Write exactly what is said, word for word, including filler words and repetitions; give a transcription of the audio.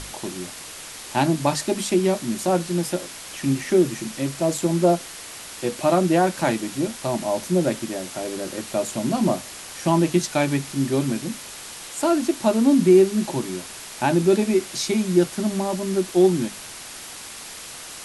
koruyor. Yani başka bir şey yapmıyor. Sadece mesela şimdi şöyle düşün. Enflasyonda e, paran değer kaybediyor. Tamam, altında belki değer kaybeder enflasyonda ama şu andaki hiç kaybettiğini görmedim. Sadece paranın değerini koruyor. Yani böyle bir şey yatırım mabında olmuyor.